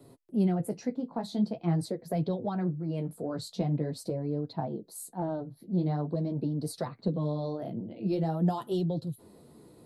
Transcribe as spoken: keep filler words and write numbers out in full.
you know, it's a tricky question to answer because I don't want to reinforce gender stereotypes of, you know, women being distractible and, you know, not able to